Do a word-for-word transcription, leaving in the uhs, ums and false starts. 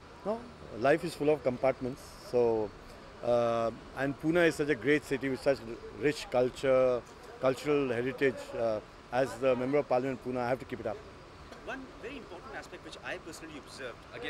No, life is full of compartments. So, uh, and Pune is such a great city with such rich culture, cultural heritage. Uh, as the Member of Parliament Pune, I have to keep it up. One very important aspect which I personally observed, again